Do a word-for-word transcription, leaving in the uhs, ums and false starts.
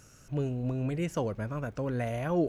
มึงมึงไม่ได้โสดมาตั้งแต่ต้นแล้ว